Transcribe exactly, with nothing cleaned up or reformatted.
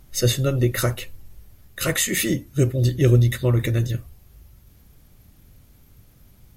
Ça se nomme des cracks. Crack suffit, répondit ironiquement le Canadien.